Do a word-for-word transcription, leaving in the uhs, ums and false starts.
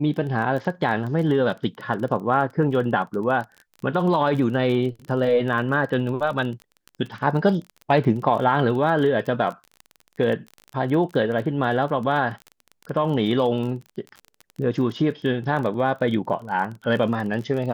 มีปัญหาอะไรสักอย่างทำให้เรือแบบติดขัดแล้วแบบว่าเครื่องยนต์ดับหรือว่ามันต้องลอยอยู่ในทะเลนานมากจนว่ามันสุดท้ายมันก็ไปถึงเกาะล้างหรือว่าเรืออาจจะแบบเกิดพายุเกิดอะไรขึ้นมาแล้วแบบว่าก็ต้องหนีลงเรือชูชีพจนกระทั่งแบบว่าไปอยู่เกาะล้างอะไรประมาณนั้นใช่ไหมครับ